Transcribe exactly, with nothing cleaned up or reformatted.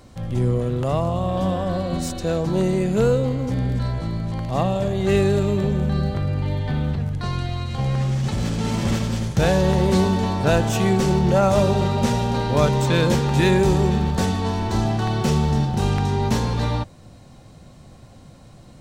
You're lost, tell me who are you? Think that you know what to do.